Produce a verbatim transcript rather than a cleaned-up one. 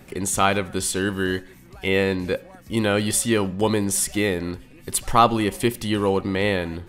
inside of the server and, you know, you see a woman's skin, it's probably a fifty year old man